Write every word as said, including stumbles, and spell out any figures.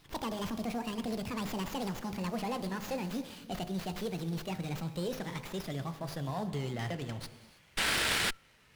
La carte de la santé toujours un atelier de travail sur la surveillance contre la rougeole a démarré ce lundi et cette initiative du ministère de la Santé sera axée sur le renforcement de la surveillance